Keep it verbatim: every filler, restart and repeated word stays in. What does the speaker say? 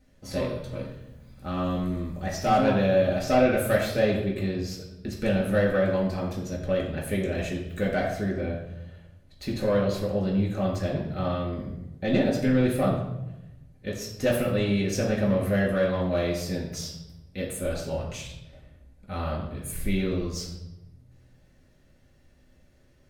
Solid tweet. Um, I started a I started a fresh save because it's been a very very long time since I played, and I figured I should go back through the tutorials for all the new content. Um, and yeah, it's been really fun. It's definitely it's definitely come a very very long way since it first launched. Um, it feels